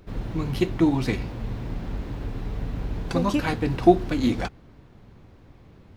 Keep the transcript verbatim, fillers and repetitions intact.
มึงคิดดูสิมันต้องกลายเป็นทุกข์ไปอีกอ่ะ